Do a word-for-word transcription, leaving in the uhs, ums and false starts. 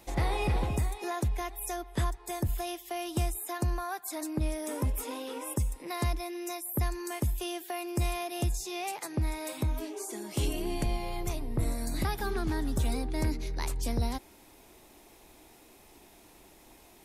Love got so poppin' flavor, 예상 못한 new taste. 나른 내 summer fever 내리지 않네. So hear me now. I got my mommy drippin' like gelato.